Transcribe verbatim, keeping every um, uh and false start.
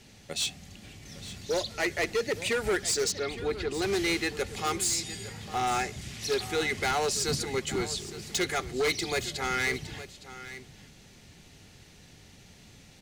Well, I, I did the PureVert system, which eliminated the pumps uh, to fill your ballast system, which was took up way too much time.